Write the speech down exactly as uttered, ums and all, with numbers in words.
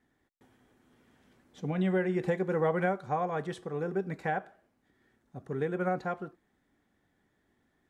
So when you're ready, you take a bit of rubbing alcohol. I just put a little bit in the cap. I put a little bit on top of it.